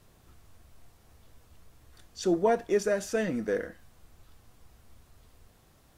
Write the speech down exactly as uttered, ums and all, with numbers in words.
So what is that saying there?